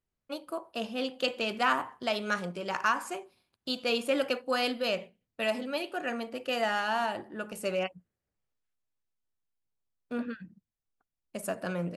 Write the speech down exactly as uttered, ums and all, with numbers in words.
técnico es el que te da la imagen, te la hace y te dice lo que puede él ver, pero es el médico realmente que da lo que se ve ahí. Ujú, exactamente.